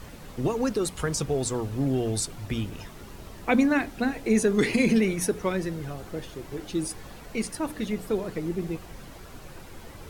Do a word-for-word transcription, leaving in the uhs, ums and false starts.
What would those principles or rules be? I mean, that that is a really surprisingly hard question, which is it's tough because you'd thought, okay, you've been doing